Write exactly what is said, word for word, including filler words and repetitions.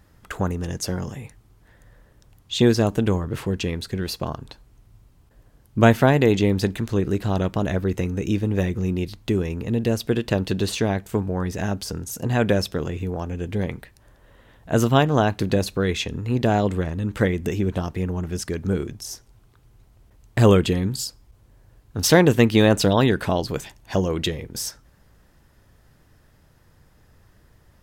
twenty minutes early. She was out the door before James could respond. By Friday, James had completely caught up on everything that even vaguely needed doing in a desperate attempt to distract from Maury's absence and how desperately he wanted a drink. As a final act of desperation, he dialed Ren and prayed that he would not be in one of his good moods. "Hello, James." "I'm starting to think you answer all your calls with, 'Hello, James.'"